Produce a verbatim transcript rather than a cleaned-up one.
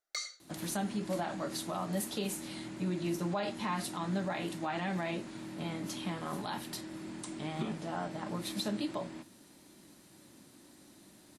For some people that works well. In this case, you would use the white patch on the right, white on right, and tan on left. And uh, that works for some people.